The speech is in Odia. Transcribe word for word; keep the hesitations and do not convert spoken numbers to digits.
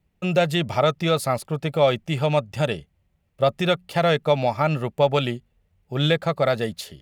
ତୀରନ୍ଦାଜୀ ଭାରତୀୟ ସାଂସ୍କୃତିକ ଐତିହ୍ୟ ମଧ୍ୟରେ ପ୍ରତିରକ୍ଷାର ଏକ ମହାନ ରୂପ ବୋଲି ଉଲ୍ଲେଖ କରାଯାଇଛି ।